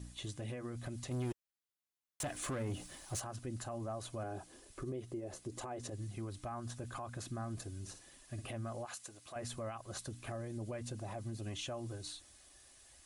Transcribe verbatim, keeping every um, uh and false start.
as the hero continues set free, as has been told elsewhere. Prometheus, the Titan, who was bound to the Caucasus Mountains, and came at last to the place where Atlas stood carrying the weight of the heavens on his shoulders.